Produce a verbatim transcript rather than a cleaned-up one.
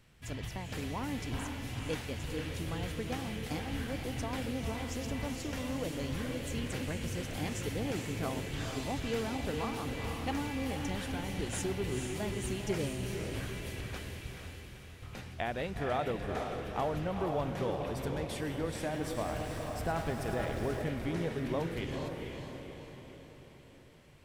of its factory warranties. It gets thirty-two miles per gallon, and with its all-wheel drive system from Subaru and the heated seats and brake assist and stability control, it won't be around for long. Come on in and test drive the Subaru Legacy today. At Anchor Auto Group, our number one goal is to make sure you're satisfied. Stop in today. We're conveniently located